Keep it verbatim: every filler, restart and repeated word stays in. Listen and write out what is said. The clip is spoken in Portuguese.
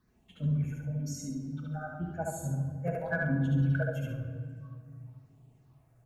Tudo isso conhecido na aplicação eticamente indicativa.